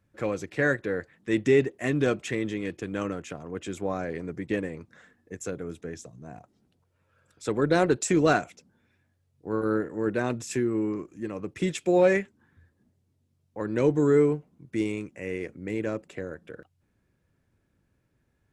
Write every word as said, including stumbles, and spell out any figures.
as a character, they did end up changing it to Nono-chan, which is why in the beginning it said it was based on that. So we're down to two left. We're we're down to, you know, the Peach Boy or Noboru being a made-up character.